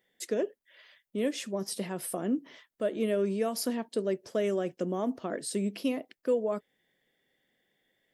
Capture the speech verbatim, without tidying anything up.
it's good. You know, she wants to have fun, but you know, you also have to like play like the mom part. So you can't go walk